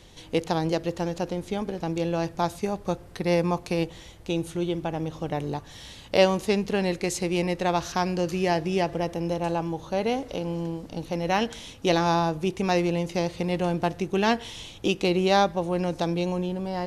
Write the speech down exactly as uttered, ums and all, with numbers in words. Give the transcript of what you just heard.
estaban ya prestando esta atención, pero también los espacios pues creemos que, que influyen para mejorarla. Es un centro en el que se viene trabajando día a día por atender a las mujeres en, en general y a las víctimas de violencia de género en particular, y quería pues bueno también unirme a